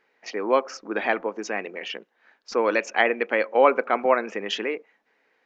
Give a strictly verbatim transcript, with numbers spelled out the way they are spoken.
actually works with the help of this animation. So let's identify all the components initially.